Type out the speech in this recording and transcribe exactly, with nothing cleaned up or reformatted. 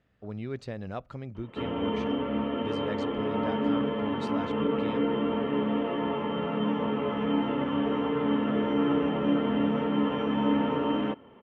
When you attend an upcoming boot camp workshop, visit exitplanning.com forward slash bootcamp.